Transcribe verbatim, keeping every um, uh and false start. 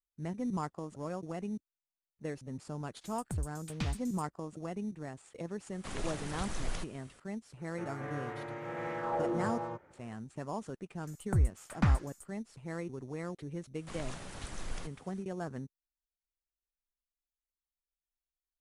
Meghan Markle's royal wedding. There's been so much talk surrounding Meghan Markle's wedding dress ever since it was announced that she and Prince Harry are engaged. But now, fans have also become curious about what Prince Harry would wear to his big day in twenty eleven.